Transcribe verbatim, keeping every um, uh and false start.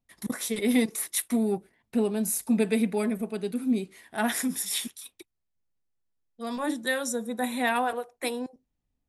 Porque, tipo, pelo menos com o bebê reborn eu vou poder dormir. Ah, pelo amor de Deus, a vida real, ela tem.